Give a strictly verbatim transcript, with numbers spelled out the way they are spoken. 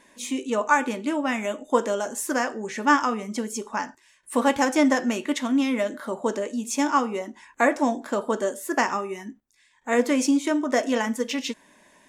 区有 二点六万人获得了四百五十万澳元救济款，符合条件的每个成年人可获得一千澳元，儿童可获得四百澳元。而最新宣布的一篮子支持